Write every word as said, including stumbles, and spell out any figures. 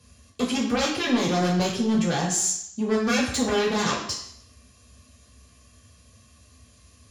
If you break your needle in making a dress, you will live to wear it out.